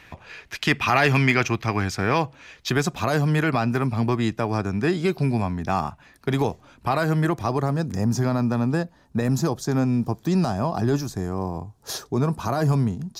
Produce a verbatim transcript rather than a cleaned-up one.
특히 발화 현미가 좋다고 해서요. 집에서 발화 현미를 만드는 방법이 있다고 하던데 이게 궁금합니다. 그리고 발화 현미로 밥을 하면 냄새가 난다는데 냄새 없애는 법도 있나요? 알려주세요. 오늘은 발화 현미,